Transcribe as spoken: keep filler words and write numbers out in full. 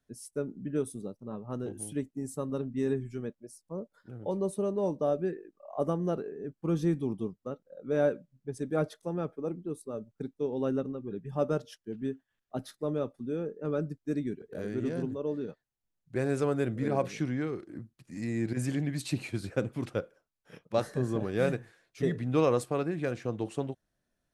E, Sistem biliyorsun zaten abi. Hı Hani hı. sürekli insanların bir yere hücum etmesi falan. Evet. Ondan sonra ne oldu abi? Adamlar e, projeyi durdurdular. Veya mesela bir açıklama yapıyorlar, biliyorsun abi. Kripto olaylarında böyle bir haber çıkıyor. Bir açıklama yapılıyor. Hemen dipleri görüyor. E, Yani böyle yani durumlar oluyor. ben ne zaman derim biri Öyle yani. hapşırıyor, e, rezilini biz çekiyoruz yani burada. Baktığın zaman yani, çünkü Ke- bin dolar az para değil ki yani, şu an doksan dokuz